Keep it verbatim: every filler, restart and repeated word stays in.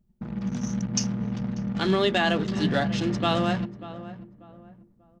I'm really bad at with the directions, by the way.